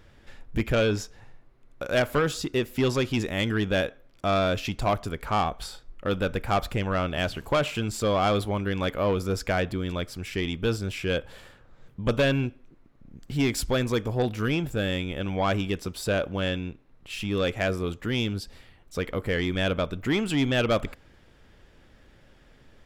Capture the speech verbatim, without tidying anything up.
because at first it feels like he's angry that uh, she talked to the cops, or that the cops came around and asked her questions. So I was wondering, like, oh, is this guy doing like some shady business shit? But then he explains like the whole dream thing and why he gets upset when she like has those dreams. It's like, okay, are you mad about the dreams, or are you mad about the